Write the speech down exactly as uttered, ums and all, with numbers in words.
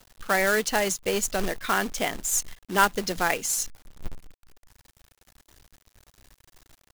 Prioritize based on their contents, not the device.